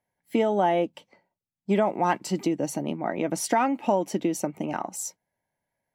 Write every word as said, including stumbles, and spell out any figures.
feel like you don't want to do this anymore. You have a strong pull to do something else.